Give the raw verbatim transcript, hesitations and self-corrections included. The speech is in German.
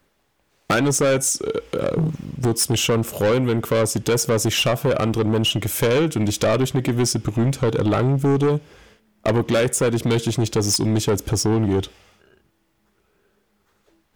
einerseits äh, würde es mich schon freuen, wenn quasi das, was ich schaffe, anderen Menschen gefällt und ich dadurch eine gewisse Berühmtheit erlangen würde. Aber gleichzeitig möchte ich nicht, dass es um mich als Person geht.